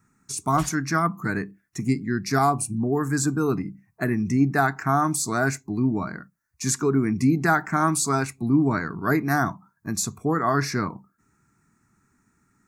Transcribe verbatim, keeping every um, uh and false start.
Sponsored job credit to get your jobs more visibility at Indeed.com slash Blue Wire. Just go to Indeed.com slash Blue Wire right now and support our show.